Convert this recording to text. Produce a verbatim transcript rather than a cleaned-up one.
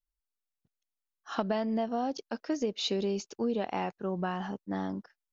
Ha benne vagy, a középső részt újra elpróbálhatnánk.